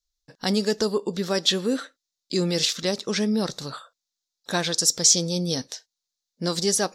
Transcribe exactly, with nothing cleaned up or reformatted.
Они готовы убивать живых и умерщвлять уже мертвых. Кажется, спасения нет. Но внезапно